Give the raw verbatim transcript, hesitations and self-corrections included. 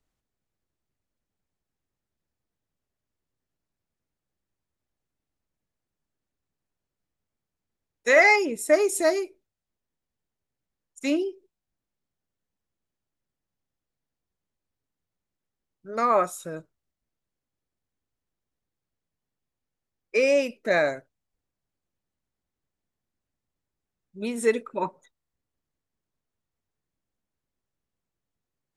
Sei, sei, sei. Sim. Nossa. Eita. Misericórdia.